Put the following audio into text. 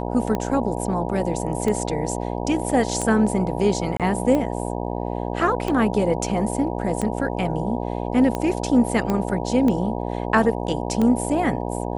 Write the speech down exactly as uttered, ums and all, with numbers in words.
who for troubled small brothers and sisters did such sums in division as this: how can I get a ten cent present for Emmy and a fifteen cent one for Jimmy out of eighteen cents?